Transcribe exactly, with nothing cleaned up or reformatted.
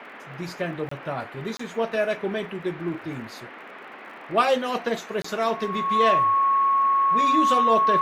this kind of attack. This is what I recommend to the blue teams. Why not ExpressRoute and V P N? We use a lot of